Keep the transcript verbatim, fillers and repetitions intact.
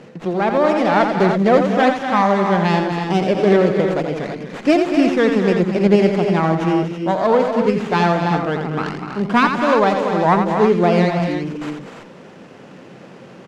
It's leveling it up, there's no stretch collars or hems, and it literally fits like a dream. Skims t-shirts are made with innovative technology while always keeping style and comfort in mind. From crop silhouettes to long sleeve layering tees,